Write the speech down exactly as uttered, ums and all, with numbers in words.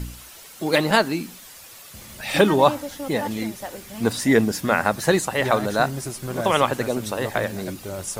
ويعني هذه حلوة يعني نفسيا نسمعها، بس هل هي صحيحة ولا لا؟ طبعا واحد قال مش صحيحة يعني